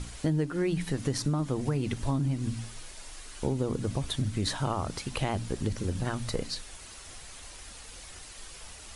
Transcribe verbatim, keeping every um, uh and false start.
Then the grief of this mother weighed upon him, although at the bottom of his heart he cared but little about it.